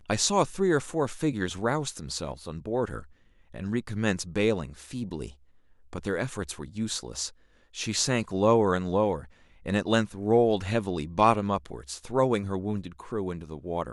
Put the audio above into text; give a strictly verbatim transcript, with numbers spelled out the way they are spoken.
I saw three or four figures rouse themselves on board her and recommence bailing feebly, but their efforts were useless. She sank lower and lower, and at length rolled heavily bottom upwards, throwing her wounded crew into the water.